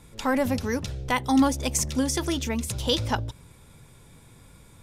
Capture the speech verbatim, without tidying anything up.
Part of a group that almost exclusively drinks K-Cup.